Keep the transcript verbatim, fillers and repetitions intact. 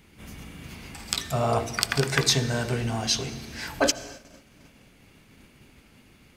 Uh, that fits in there very nicely.